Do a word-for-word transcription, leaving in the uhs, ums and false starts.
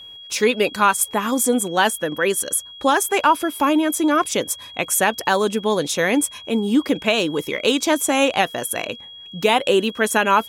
Treatment costs thousands less than braces. Plus, they offer financing options, accept eligible insurance, and you can pay with your H S A F S A. Get eighty percent off